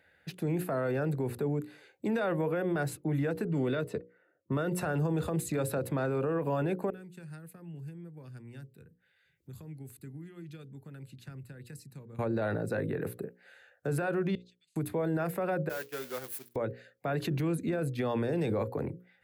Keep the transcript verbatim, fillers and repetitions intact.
تو این فرایند گفته بود این در واقع مسئولیت دولته. من تنها میخوام سیاستمدارا رو قانع کنم که حرفم مهمه و اهمیت داره. میخوام گفتگویی رو ایجاد بکنم که کمتر کسی تا به حال در نظر گرفته. ضروریه که فوتبال نه فقط در جایگاه فوتبال بلکه جزئی از جامعه نگاه کنیم.